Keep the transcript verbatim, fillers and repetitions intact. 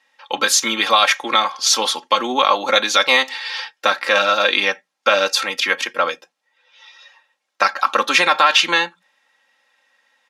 obecní vyhlášku na svoz odpadů a úhrady za ně, tak je co nejdříve připravit. Tak a protože natáčíme